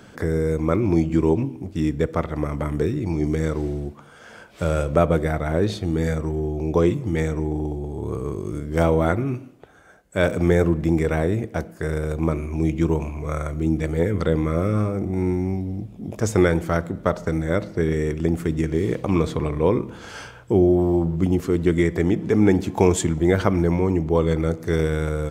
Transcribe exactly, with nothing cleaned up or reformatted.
que man muy juróom ci département Bambey muy maire euh, Baba Garage maire Ngoy maire euh, Gawane euh, maire Dingiraay ak euh, man muy juróom euh, biñ démé vraiment tass nañ fa ak partenaire té lañ fa jëlé amna solo lool biñu fa joggé tamit dem nañ ci consul bi nga xamné mo ñu bolé nak